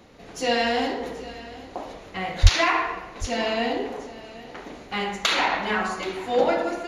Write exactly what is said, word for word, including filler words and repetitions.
turn, and clap, turn, and clap. Now step forward with the